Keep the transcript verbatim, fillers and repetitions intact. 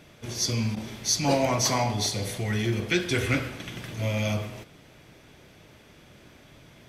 Some small ensemble stuff for you, a bit different. Uh,